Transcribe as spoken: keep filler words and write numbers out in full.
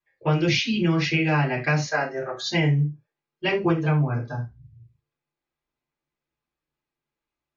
Cuando Gino llega a la casa de Roxanne, la encuentra muerta.